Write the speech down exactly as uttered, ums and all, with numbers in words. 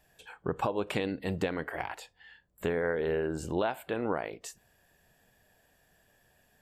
Republican and Democrat. There is left and right.